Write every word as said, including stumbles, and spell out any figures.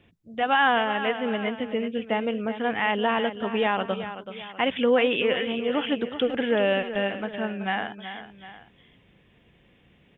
ده بقى لازم ان انت تنزل تعمل مثلا اقلها علاج طبيعي على ظهرك. عارف اللي هو ايه؟ يعني روح لدكتور آه، مثلا